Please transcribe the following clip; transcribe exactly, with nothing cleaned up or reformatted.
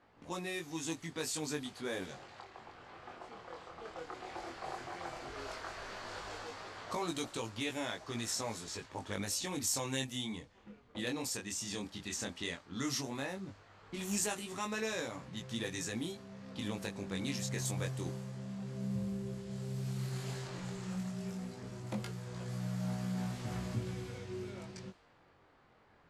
Prenez vos occupations habituelles. Quand le docteur Guérin a connaissance de cette proclamation, il s'en indigne. Il annonce sa décision de quitter Saint-Pierre le jour même. « Il vous arrivera malheur », dit-il à des amis qui l'ont accompagné jusqu'à son bateau.